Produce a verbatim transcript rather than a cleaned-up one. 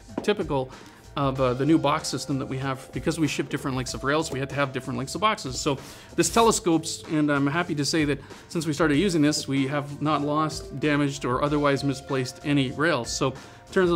typical of uh, the new box system that we have. Because we ship different lengths of rails, we had to have different lengths of boxes. So this telescopes, and I'm happy to say that since we started using this, we have not lost, damaged, or otherwise misplaced any rails. So in terms of